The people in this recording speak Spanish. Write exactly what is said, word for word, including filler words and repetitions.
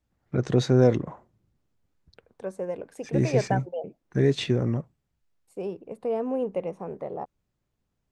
retrocederlo. Retrocederlo. Sí, creo Sí, que sí, yo sí. también. Estaría chido, ¿no? Sí, estaría muy interesante la